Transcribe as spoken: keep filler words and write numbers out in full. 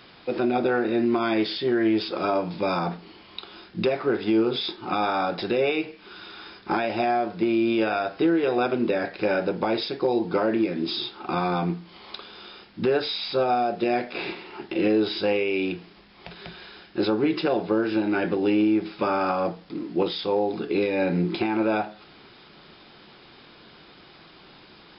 with another in my series of uh, deck reviews. Uh, today I have the uh, Theory eleven deck, uh, the Bicycle Guardians. Um, this uh, deck is a is a retail version, I believe, uh, was sold in Canada